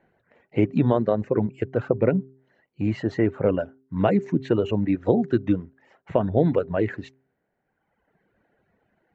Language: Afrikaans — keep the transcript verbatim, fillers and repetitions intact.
Het iemand dan vir hom ete gebring? Jesus sê vir hulle, my voedsel is om die wil te doen van hom wat my gestuur